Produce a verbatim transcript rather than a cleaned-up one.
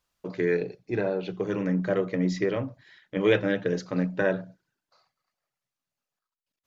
que ir a recoger un encargo que me hicieron. Me voy a tener que desconectar.